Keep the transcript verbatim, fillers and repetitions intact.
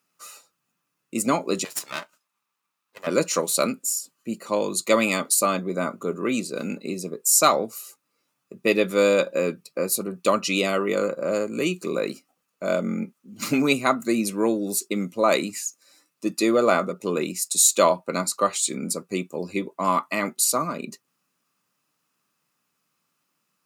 is not legitimate in a literal sense, because going outside without good reason is of itself a bit of a, a, a sort of dodgy area uh, legally. Um, we have these rules in place that do allow the police to stop and ask questions of people who are outside.